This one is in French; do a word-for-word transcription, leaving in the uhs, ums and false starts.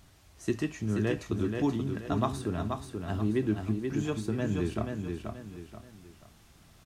C'était une lettre de Pauline à Marcelin, arrivée depuis plusieurs semaines déjà.